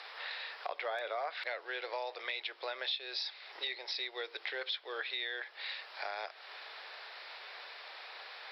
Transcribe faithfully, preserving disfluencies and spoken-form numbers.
I'll dry it off. Got rid of all the major blemishes. You can see where the drips were here. Uh,